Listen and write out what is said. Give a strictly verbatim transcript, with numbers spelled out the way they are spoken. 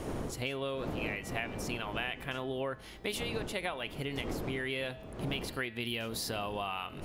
It's Halo. If you guys haven't seen all that kind of lore, make sure you go check out like Hidden Xperia. He makes great videos, so um,